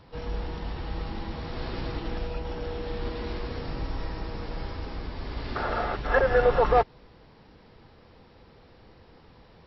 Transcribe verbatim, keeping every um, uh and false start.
Minutos